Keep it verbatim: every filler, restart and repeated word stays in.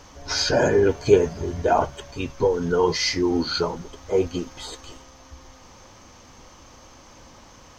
"Wszelkie wydatki ponosił rząd egipski."